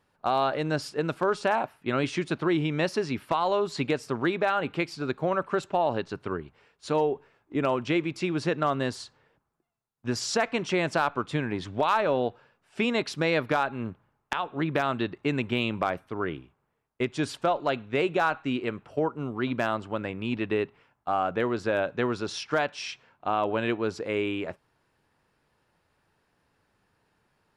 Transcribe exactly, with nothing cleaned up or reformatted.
uh, in, this, in the first half. You know, he shoots a three, he misses, he follows, he gets the rebound, he kicks it to the corner, Chris Paul hits a three. So, you know, J V T was hitting on this, the second chance opportunities, while Phoenix may have gotten out-rebounded in the game by three. It just felt like they got the important rebounds when they needed it. Uh, there was a there was a stretch uh, when it was a